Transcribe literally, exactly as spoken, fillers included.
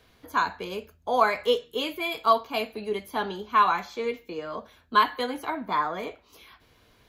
topic, or it isn't okay for you to tell me how I should feel. My feelings are valid.